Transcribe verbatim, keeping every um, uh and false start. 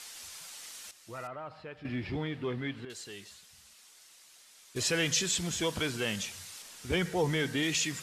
Guarará, sete de junho de dois mil e dezesseis. Excelentíssimo senhor presidente, venho por meio deste